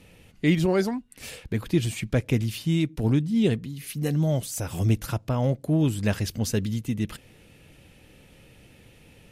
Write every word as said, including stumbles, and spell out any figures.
Et ils ont raison ? Bah écoutez, je suis pas qualifié pour le dire, et puis finalement, ça remettra pas en cause la responsabilité des présidents.